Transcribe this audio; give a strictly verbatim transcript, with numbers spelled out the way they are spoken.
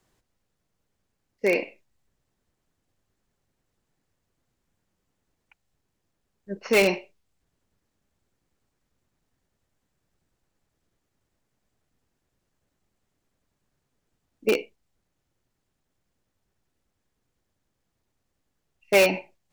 Sí, sí, di- sí.